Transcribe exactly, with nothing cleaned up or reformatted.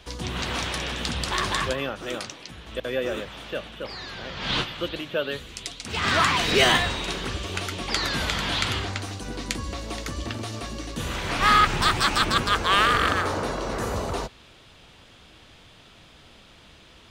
Wait, hang on, hang on. Yeah, yeah, yeah, yeah. Chill, chill. Right. Let's look at each other. Yeah.